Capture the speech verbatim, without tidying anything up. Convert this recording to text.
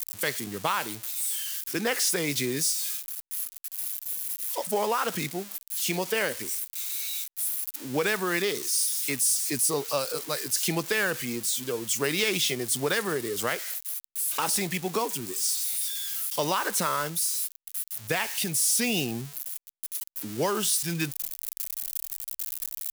affecting your body. The next stage is, for a lot of people, chemotherapy. Whatever it is, it's it's a, a like it's chemotherapy. It's you know it's radiation. It's whatever it is, right? I've seen people go through this. A lot of times, that can seem worse than the